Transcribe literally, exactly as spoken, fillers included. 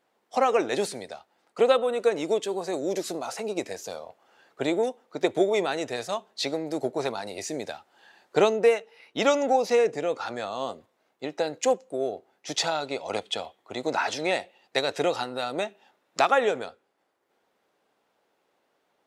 허락을 내줬습니다. 그러다 보니까 이곳저곳에 우후죽순 막 생기게 됐어요. 그리고 그때 보급이 많이 돼서 지금도 곳곳에 많이 있습니다. 그런데 이런 곳에 들어가면 일단 좁고 주차하기 어렵죠. 그리고 나중에 내가 들어간 다음에 나가려면